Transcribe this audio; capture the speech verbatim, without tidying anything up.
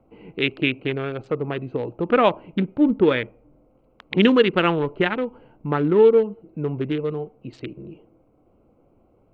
e che, che non era stato mai risolto. Però il punto è, i numeri parlavano chiaro, ma loro non vedevano i segni.